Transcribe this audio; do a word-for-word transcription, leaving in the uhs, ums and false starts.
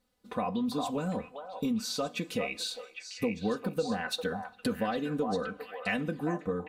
problems as well. In such a case, the work of the master, dividing the work, and the grouper